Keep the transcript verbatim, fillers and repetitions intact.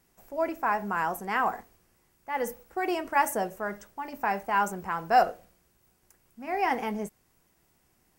forty-five miles an hour. That is pretty impressive for a twenty-five thousand pound boat. Marion and his